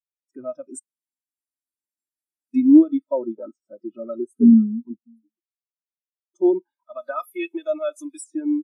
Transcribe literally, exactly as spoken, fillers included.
gehört habe, ist sie nur die Frau die ganze Zeit, die Journalistin mhm. und die Ton. Aber da fehlt mir dann halt so ein bisschen